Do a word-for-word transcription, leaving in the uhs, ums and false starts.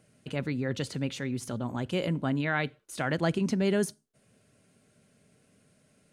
like every year just to make sure you still don't like it. And one year I started liking tomatoes